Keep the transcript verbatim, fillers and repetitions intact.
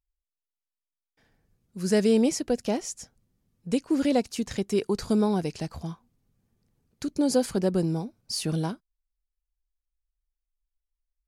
Vous avez aimé ce podcast ? Découvrez l'actu traitée autrement avec La Croix. Toutes nos offres d'abonnement sur la